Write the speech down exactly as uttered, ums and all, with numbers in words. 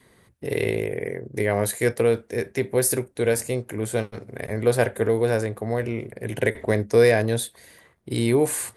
Eh, digamos que otro eh, tipo de estructuras que incluso en, en los arqueólogos hacen como el, el recuento de años y uff.